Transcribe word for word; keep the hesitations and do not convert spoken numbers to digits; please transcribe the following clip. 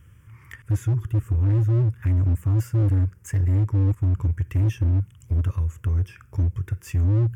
versucht die Vorlesung eine umfassende Zerlegung von Computation oder auf Deutsch Komputation